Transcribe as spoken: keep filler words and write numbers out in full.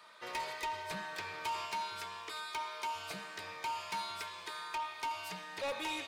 कभी